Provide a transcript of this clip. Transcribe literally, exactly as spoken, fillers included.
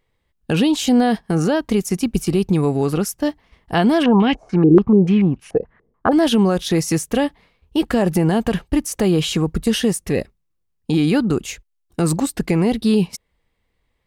Женщина за тридцатипятилетнего возраста, она же мать семилетней девицы, она же младшая сестра и координатор предстоящего путешествия. Ее дочь. Сгусток энергии,